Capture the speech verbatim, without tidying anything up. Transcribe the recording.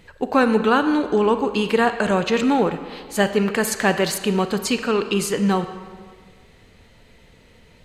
u kojemu glavnu ulogu igra Roger Moore, zatim kaskaderski motocikl iz No